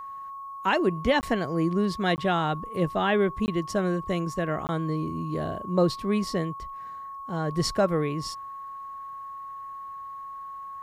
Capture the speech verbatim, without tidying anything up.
I would definitely lose my job if I repeated some of the things that are on the uh, most recent uh, discoveries.